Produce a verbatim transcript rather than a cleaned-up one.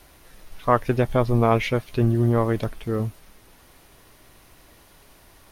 fragte der Personalchef den Junior-Redakteur.